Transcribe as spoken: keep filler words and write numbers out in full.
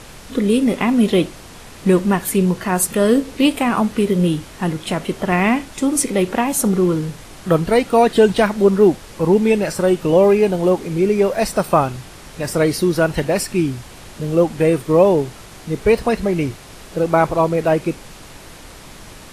ตุลีในอเมริกลูกมักซิมุคาสเกอร์รีกาอมปิรนีอาลูกชาพิตราชุ่มสิกได้ปลายสมรูลดนตรีก็เชิงจับบุญรูปรูเมียนเนสไรกลอเรียนังโลกเอมิลิโอเอสตาฟานเนสไรซูซานเทเดสกีนังโลกเดฟโกรในเปทไม่ทำไมนี่ตระบาปรอเมไดกิต